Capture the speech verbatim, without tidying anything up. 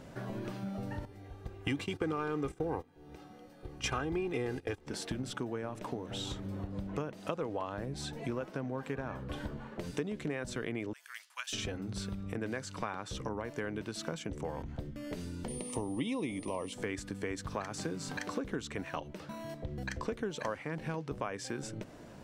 You keep an eye on the forum, chiming in if the students go way off course, but otherwise you let them work it out. Then you can answer any lingering questions in the next class or right there in the discussion forum. For really large face-to-face classes, clickers can help. Clickers are handheld devices